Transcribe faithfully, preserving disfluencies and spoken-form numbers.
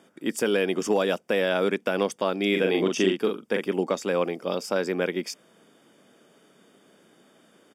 itselleen niin kuin suojatteja ja yrittää nostaa niitä, niin kuin Cheek teki Lucas Leonin kanssa esimerkiksi.